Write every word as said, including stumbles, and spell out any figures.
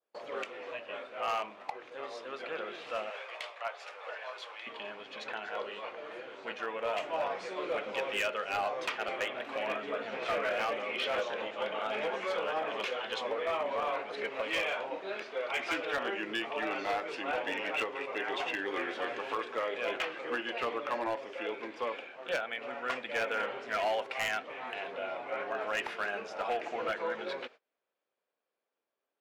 Thank you. Um, it was it was good. It was uh, practicing the thirty this week, and it was just kind of how we we drew it up. Um, we couldn't get the other out to kind of bait the corner, but now the each has a defense line, so it was it just worked. It was a good play. It seems kind of unique. You and Matt seem to be each other's biggest cheerleaders. Like the first guys, yeah. they read each other coming off the field and stuff. Yeah, I mean we roomed together, you know, all of camp, and uh, we're great friends. The whole quarterback room is